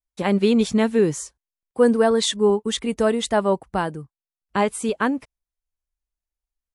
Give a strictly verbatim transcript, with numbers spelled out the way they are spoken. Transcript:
ein wenig nervös. Quando ela chegou, o escritório estava ocupado. Als sie an